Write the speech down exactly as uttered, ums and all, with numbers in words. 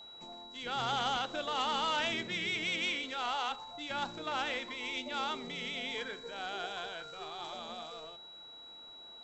Iath-lai vinya, iath-lai vinya mirdada.